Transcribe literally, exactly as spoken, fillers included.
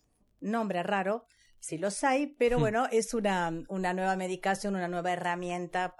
Nombre raro, sí los hay, pero bueno, es una, una nueva medicación, una nueva herramienta